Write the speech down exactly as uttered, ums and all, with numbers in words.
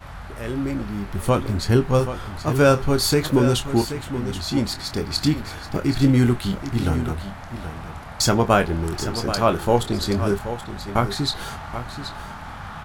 almindelige befolkningshelbred og været på et seks måneders kurs i medicinsk statistik og epidemiologi i London. I samarbejde med den centrale forskningsenhed Praksis